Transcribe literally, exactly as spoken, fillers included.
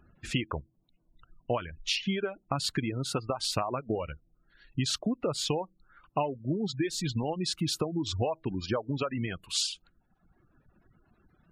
ficam. Olha, tira as crianças da sala agora. Escuta só alguns desses nomes que estão nos rótulos de alguns alimentos.